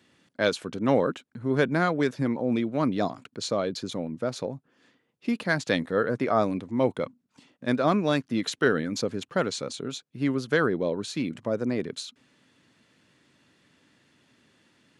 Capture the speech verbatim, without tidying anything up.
As for de Noort, who had now with him only one yacht besides his own vessel, he cast anchor at the island of Mocha, and unlike the experience of his predecessors, he was very well received by the natives.